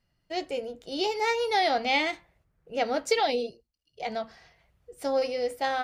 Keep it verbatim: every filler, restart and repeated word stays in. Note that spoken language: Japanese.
だって言えないのよね。いや、もちろんい、あの、そういうさ、